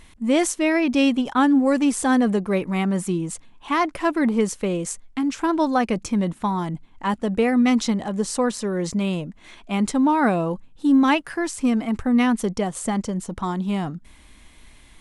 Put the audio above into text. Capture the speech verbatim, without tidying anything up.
This very day the unworthy son of the great Ramesses had covered his face and trembled like a timid fawn at the bare mention of the sorcerer's name, and tomorrow he might curse him and pronounce a death sentence upon him.